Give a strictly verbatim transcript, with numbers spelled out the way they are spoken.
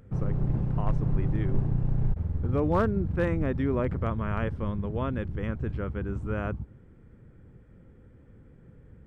as I can possibly do. The one thing I do like about my iPhone, the one advantage of it is that